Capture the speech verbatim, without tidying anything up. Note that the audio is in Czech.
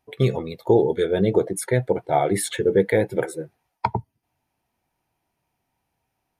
Barokní omítkou objeveny gotické portály středověké tvrze.